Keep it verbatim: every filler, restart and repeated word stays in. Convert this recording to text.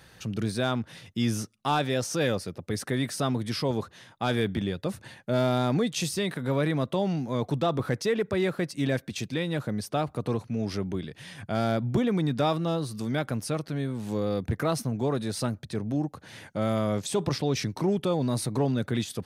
друзьям из Aviasales, это поисковик самых дешевых авиабилетов. Мы частенько говорим о том, куда бы хотели поехать, или о впечатлениях, о местах, в которых мы уже были. Были мы недавно с двумя концертами в прекрасном городе Санкт-Петербург. Все прошло очень круто, у нас огромное количество